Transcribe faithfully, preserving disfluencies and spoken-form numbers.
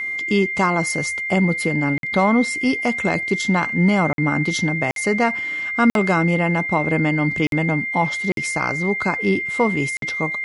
i talasast emocionalni tonus i eklektična neoromantična beseda, amalgamirana povremenom primjenom oštrih sazvuka i fovističkog